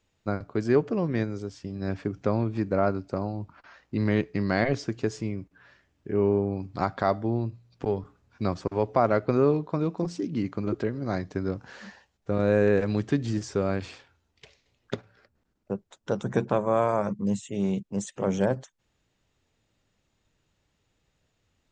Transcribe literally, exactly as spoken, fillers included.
na coisa. Eu, pelo menos, assim, né? Fico tão vidrado, tão imer- imerso que, assim, eu acabo, pô, não, só vou parar quando eu, quando eu conseguir, quando eu terminar, entendeu? Então é, é muito disso, eu acho. Tanto, tanto que eu tava nesse, nesse projeto,